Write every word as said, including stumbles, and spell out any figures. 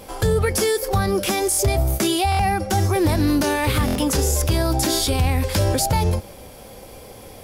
Ubertooth one can sniff the air, but remember, hacking's a skill to share. Respect